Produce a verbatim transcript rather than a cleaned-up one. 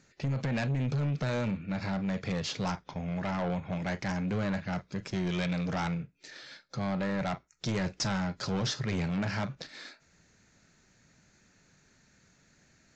ที่มาเป็นแอดมินเพิ่มเติมนะครับในเพจหลักของเราของรายการด้วยนะครับก็คือ Learn and Run ก็ได้รับเกียรติจากโค้ชเหรียญนะครับ